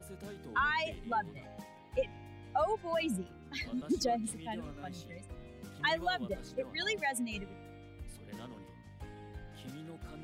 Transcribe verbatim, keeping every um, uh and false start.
I loved it. It oh Boise, which is kind of a funny phrase. I loved it. It really resonated with me.